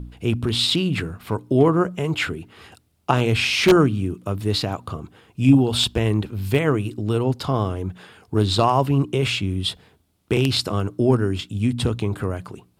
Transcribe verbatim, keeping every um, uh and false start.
a procedure for order entry, I assure you of this outcome. You will spend very little time resolving issues based on orders you took incorrectly.